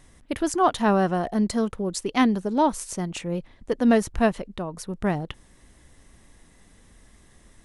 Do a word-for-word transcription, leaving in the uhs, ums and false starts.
It was not, however, until towards the end of the last century that the most perfect dogs were bred.